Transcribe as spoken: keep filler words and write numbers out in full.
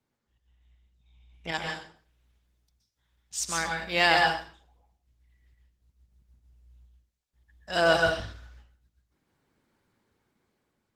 Yeah. Smart. Yeah. Ugh.